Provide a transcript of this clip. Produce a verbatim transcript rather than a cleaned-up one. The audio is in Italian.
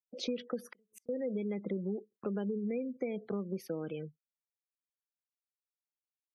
circoscrizione della tribù probabilmente è provvisoria.